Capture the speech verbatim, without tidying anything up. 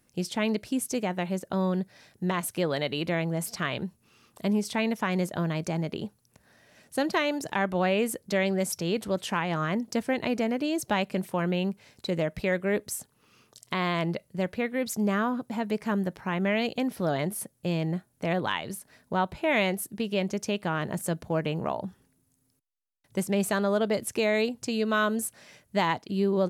He's trying to piece together his own masculinity during this time, and he's trying to find his own identity. Sometimes our boys during this stage will try on different identities by conforming to their peer groups, and their peer groups now have become the primary influence in their lives, while parents begin to take on a supporting role. This may sound a little bit scary to you moms, that you will